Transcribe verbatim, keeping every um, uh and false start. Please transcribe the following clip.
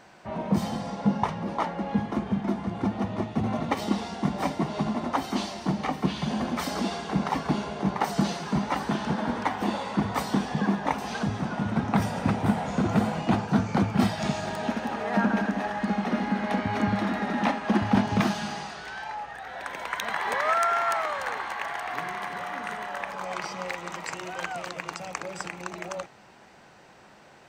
Was a team that came to the top place in movie world.